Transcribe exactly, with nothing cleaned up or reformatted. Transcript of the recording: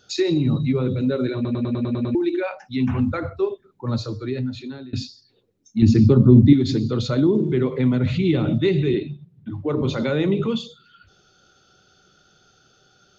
diseño iba a depender de la pública y en contacto con las autoridades nacionales y el sector productivo y el sector salud, pero emergía desde los cuerpos académicos